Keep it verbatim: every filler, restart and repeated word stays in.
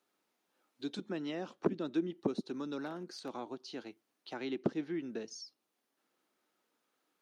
De toute manière, plus d'un demi-poste monolingue sera retiré, car il est prévu une baisse.